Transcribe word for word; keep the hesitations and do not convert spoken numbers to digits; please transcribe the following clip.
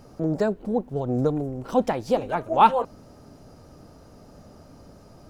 มึงจะพูดวนมึงเข้าใจเหี้ยอะไรยากจังวะ